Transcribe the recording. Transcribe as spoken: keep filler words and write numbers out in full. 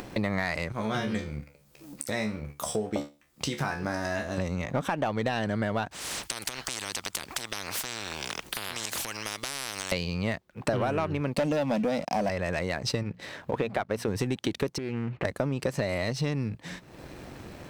เป็นยังไงเพราะว่าหนึ่งแม่งโควิดที่ผ่านมาอะไรเงี้ยก็คาดเดาไม่ได้นะแม้ว่าตอนต้นปีเราจะไปจัดที่บางซื่อมีคนมาบ้างอะไรอย่างเงี้ยแต่ว่ารอบนี้มันก็เริ่มมาด้วยอะไรหลายๆอย่างเช่นโอเคกลับไปศูนย์ศิริกิติ์ก็จริงแต่ก็มีกระแสเช่น